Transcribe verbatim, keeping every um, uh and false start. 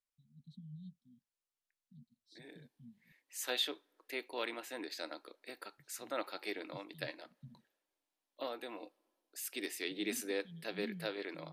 私もないってなんか知って、ねうん、最初抵抗ありませんでした？なんかえかそんなの書けるのみたいな。ああでも好きですよイギリスで食べる食べるのは。